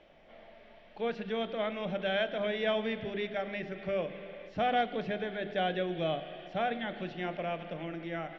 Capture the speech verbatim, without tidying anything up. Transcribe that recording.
कुछ जो तुहानू हदायत हुई है वह भी पूरी करनी सिखो, सारा कुछ ये आ जाऊगा, सारियां खुशियां प्राप्त होणगियां।